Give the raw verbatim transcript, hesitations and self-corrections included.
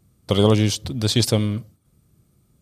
the radiologist, the system